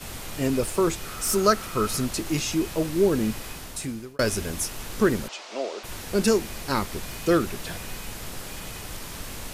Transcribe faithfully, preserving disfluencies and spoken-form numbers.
and the first select person to issue a warning to the residents, pretty much ignored, until after the third attack.